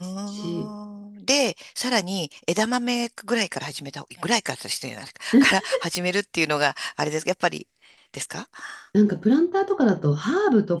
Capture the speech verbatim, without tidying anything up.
し、あーで、さらに枝豆ぐらいから始めた、ぐらいからとしてないですか、から始めるっていうのが、あれですか、やっぱりですか？なんかプランターとかだとハーブと